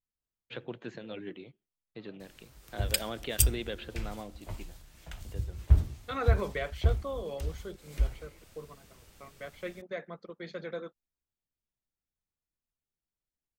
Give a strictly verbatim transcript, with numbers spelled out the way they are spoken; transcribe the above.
ব্যবসা করতেছেন অলরেডি, এই জন্য আর কি। আর আমার কি আসলে এই ব্যবসাতে নামা উচিত কিনা এটার জন্য। না না দেখো, ব্যবসা তো অবশ্যই তুমি ব্যবসা করবে না কেন, কারণ ব্যবসায় কিন্তু একমাত্র পেশা যেটা